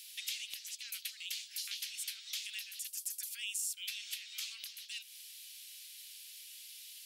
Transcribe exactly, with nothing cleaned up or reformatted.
The kitty cat is kinda pretty. I can't stop looking at her face. Me and Cat Mama rolled in.